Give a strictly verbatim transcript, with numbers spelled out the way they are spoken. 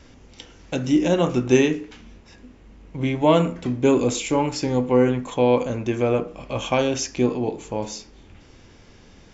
at the end of the day we want to build A strong Singaporean core and develop A higher skilled workforce